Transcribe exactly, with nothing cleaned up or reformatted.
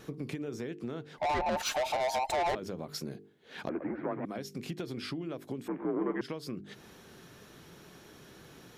Kinder seltener und schwacher als Erwachsene. Allerdings waren die meisten Kitas und Schulen aufgrund von Corona geschlossen.